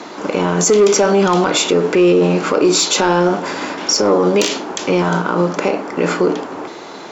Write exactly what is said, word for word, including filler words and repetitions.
Yeah, so he'll tell me how much they'll pay for each child. So we'll make, yeah, I will pack the food.